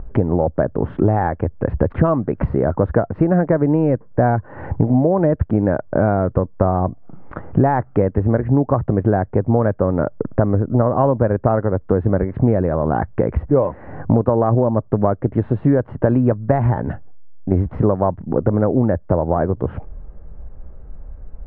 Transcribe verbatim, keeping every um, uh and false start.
shokkin lopetuslääkettä, sitä Chumbixia, koska siinähän kävi niin, että niin kuin monetkin ää, tota, lääkkeet, esimerkiksi nukahtamislääkkeet, monet on tämmöiset, ne on alun perin tarkoitettu esimerkiksi mielialalääkkeiksi. Joo. Mutta ollaan huomattu vaikka, että jos sä syöt sitä liian vähän, niin sit sillä on vaan tämmöinen unettava vaikutus.